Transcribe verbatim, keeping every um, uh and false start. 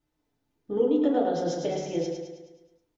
L'única de les espècies